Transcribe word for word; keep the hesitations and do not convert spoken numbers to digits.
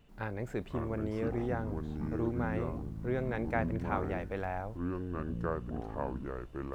อ่านหนังสือพิมพ์วันนี้หรือยังรู้ไหมเรื่องนั้นกลายเป็นข่าวใหญ่ไปแล้วเรื่องนั้นกลายเป็นข่าวใหญ่ไปแล้ว